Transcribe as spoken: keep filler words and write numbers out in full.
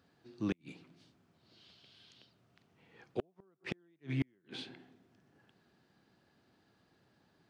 Lee. Over a period of years,